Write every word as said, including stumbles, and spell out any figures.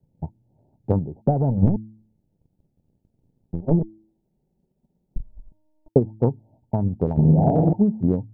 donde estaban esto ante la mirada del juicio